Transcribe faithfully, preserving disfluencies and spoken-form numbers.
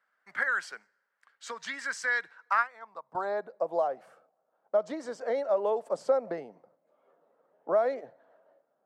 Comparison. So Jesus said, I am the bread of life. Now, Jesus ain't a loaf of sunbeam, right?